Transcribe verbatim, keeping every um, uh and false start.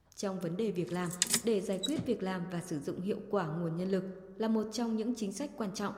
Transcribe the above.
Trong vấn đề việc làm, để giải quyết việc làm và sử dụng hiệu quả nguồn nhân lực là một trong những chính sách quan trọng